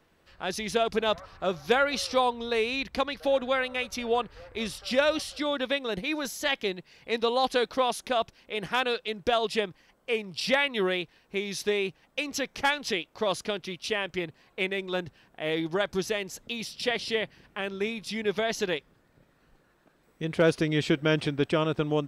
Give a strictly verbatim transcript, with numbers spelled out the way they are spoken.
as he's opened up a very strong lead. Coming forward wearing eighty-one is Joe Stewart of England. He was second in the Lotto Cross Cup in Hainaut in Belgium in January. He's the inter-county cross-country champion in England. He represents East Cheshire and Leeds University. Interesting, you should mention that Jonathan won